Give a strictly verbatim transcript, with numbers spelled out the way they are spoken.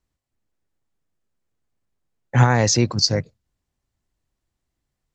हाँ, ऐसे ही कुछ है।